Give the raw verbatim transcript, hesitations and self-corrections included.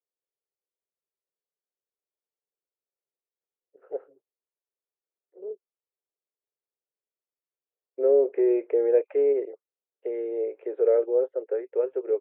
No, que, que mira que, que, que eso era algo bastante habitual. Yo creo